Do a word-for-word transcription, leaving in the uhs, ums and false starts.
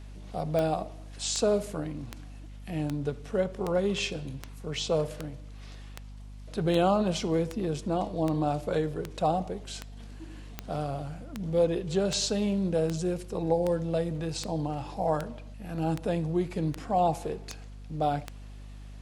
about suffering and the preparation for suffering. To be honest with you, it's not one of my favorite topics, uh, but it just seemed as if the Lord laid this on my heart, and I think we can profit by